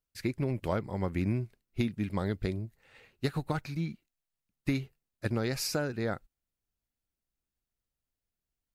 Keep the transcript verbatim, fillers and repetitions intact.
Jeg skal ikke nogen drøm om at vinde helt vildt mange penge. Jeg kunne godt lide det, at når jeg sad der